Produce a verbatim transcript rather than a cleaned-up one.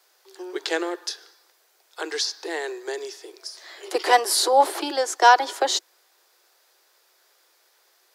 We cannot understand many things. Wir können so vieles gar nicht verstehen.